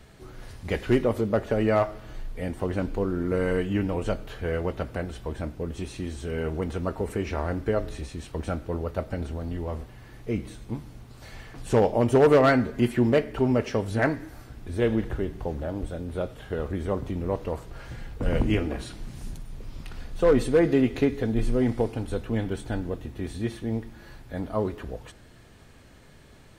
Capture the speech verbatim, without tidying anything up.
get rid of the bacteria. And for example, uh, you know that uh, what happens, for example, this is uh, when the macrophages are impaired. This is, for example, what happens when you have AIDS. Hmm? So on the other hand, if you make too much of them, they will create problems, and that uh, result in a lot of uh, illness. So it's very delicate, and it's very important that we understand what it is, this thing, and how it works.